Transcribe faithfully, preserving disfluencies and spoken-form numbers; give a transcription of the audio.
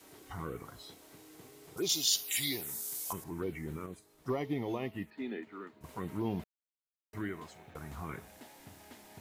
paradise. This is Kian, Uncle Reggie announced, dragging a lanky teenager into the front room. Three of us were getting high.